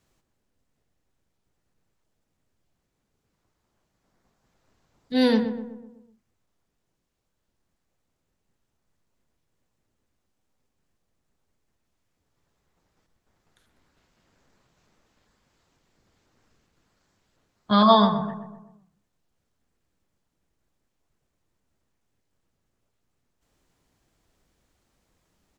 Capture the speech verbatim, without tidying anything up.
嗯哦，